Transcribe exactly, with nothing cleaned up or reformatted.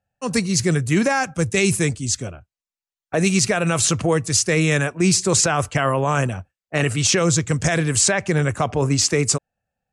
I don't think he's going to do that, but they think he's going to. I think he's got enough support to stay in at least till South Carolina. And if he shows a competitive second in a couple of these states,